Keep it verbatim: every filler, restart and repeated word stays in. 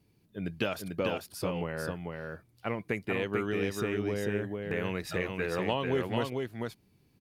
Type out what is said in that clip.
in the dust, in the dust somewhere. somewhere. I don't think they I don't ever think really, they ever say, really where. say where. They only say they only they're say a long way from West. Way from West